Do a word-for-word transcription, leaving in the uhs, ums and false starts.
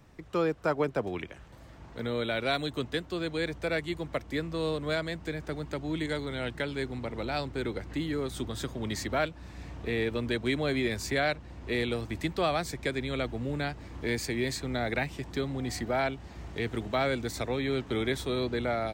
de esta cuenta pública? Bueno, la verdad muy contento de poder estar aquí compartiendo nuevamente en esta cuenta pública con el alcalde de Combarbalá, don Pedro Castillo, su consejo municipal, eh, donde pudimos evidenciar eh, los distintos avances que ha tenido la comuna. Eh, se evidencia una gran gestión municipal eh, preocupada del desarrollo, del progreso de la